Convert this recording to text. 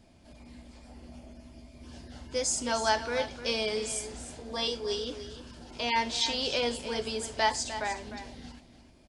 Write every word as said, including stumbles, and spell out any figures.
This snow leopard is Laylee, and she is Libby's best friend.